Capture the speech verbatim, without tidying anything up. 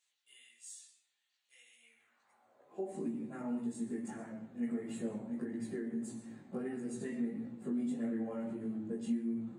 is a, hopefully not only just a good time and a great show and a great experience, but it is a statement from each and every one of you that you